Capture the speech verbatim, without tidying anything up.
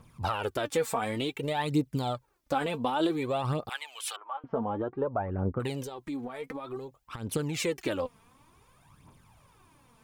भारताचे फाळणीक न्याय दितना ताणें बालविवाह आनी मुसलमान समाजांतल्या बायलांकडेन जावपी वायट वागणूक हांचो निशेध केलो.